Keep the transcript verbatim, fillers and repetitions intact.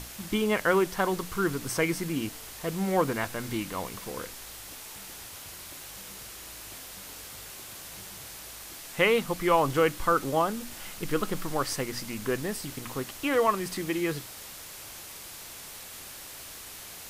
being an early title to prove that the Sega C D had more than F M V going for it. Hey, hope you all enjoyed part one. If you're looking for more Sega C D goodness, you can click either one of these two videos